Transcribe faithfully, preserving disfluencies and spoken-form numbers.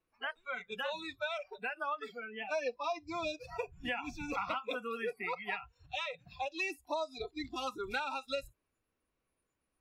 That's fair. It's that's, only fair. That's only fair, yeah. Hey, if I do it, yeah, you should I have to do this thing, yeah. Hey, at least positive. Think positive. Now has less.